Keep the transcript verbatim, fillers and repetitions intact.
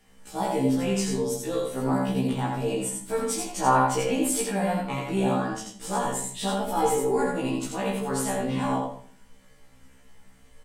Plug-and-play tools built for marketing campaigns from TikTok to Instagram and beyond. Plus, Shopify's award-winning twenty-four seven help